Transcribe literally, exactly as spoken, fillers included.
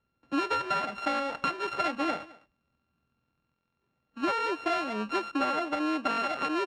You don't know, so I'm just gonna do it. What are you saying? Just know when you get it, when you